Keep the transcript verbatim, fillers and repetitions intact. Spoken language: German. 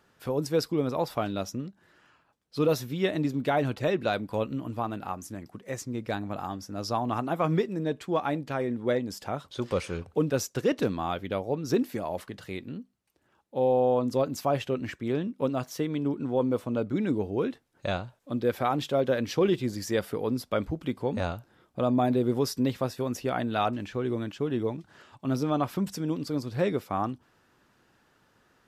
Für uns wäre es cool, wenn wir es ausfallen lassen. Sodass wir in diesem geilen Hotel bleiben konnten und waren dann abends in gut essen gegangen, waren abends in der Sauna, hatten einfach mitten in der Tour einen Teil Wellness-Tag. Super schön. Und das dritte Mal wiederum sind wir aufgetreten und sollten zwei Stunden spielen und nach zehn Minuten wurden wir von der Bühne geholt. Ja. Und der Veranstalter entschuldigte sich sehr für uns beim Publikum. Ja. Und dann meinte, wir wussten nicht, was wir uns hier einladen. Entschuldigung, Entschuldigung. Und dann sind wir nach fünfzehn Minuten zu ins Hotel gefahren.